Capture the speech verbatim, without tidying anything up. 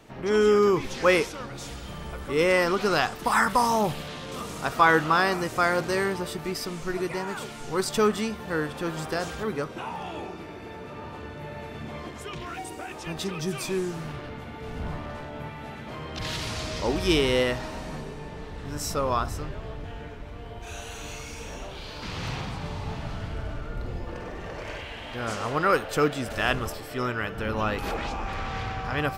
No, wait. Yeah, look at that. Fireball! I fired mine, they fired theirs. That should be some pretty good damage. Where's Choji? Or Choji's dead? There we go. Jinjutsu. Oh yeah. This is so awesome. God, I wonder what Choji's dad must be feeling right there, like having a